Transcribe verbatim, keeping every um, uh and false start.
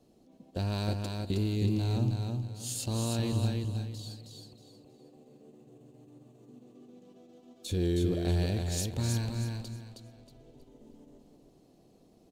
that inner silence to expand